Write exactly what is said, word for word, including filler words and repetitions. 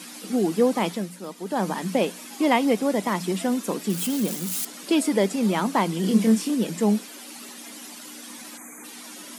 务优待政策不断完备，越来越多的大学生走进军营。这次的近两百名应征青年中，